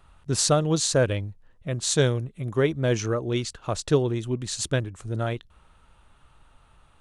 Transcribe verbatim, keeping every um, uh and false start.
The sun was setting, and soon, in great measure at least, hostilities would be suspended for the night.